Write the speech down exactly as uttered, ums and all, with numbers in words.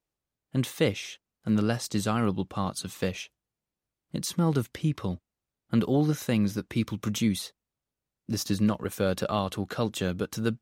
and fish and the less desirable parts of fish. It smelled of people and all the things that people produce. This does not refer to art or culture, but to the